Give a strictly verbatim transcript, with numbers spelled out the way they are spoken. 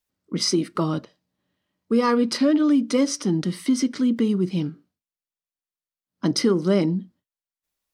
receive God. We are eternally destined to physically be with him. Until then,